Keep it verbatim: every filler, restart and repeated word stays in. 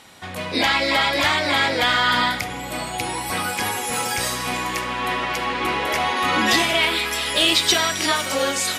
La la la la la. Gyere és csatlakozz